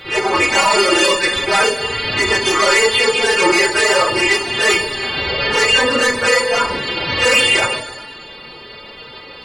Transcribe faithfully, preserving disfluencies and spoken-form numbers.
Comunicado de lo textual que se ocurrió el dieciocho de noviembre de dos mil dieciséis. Mediante una empresa, Seisha,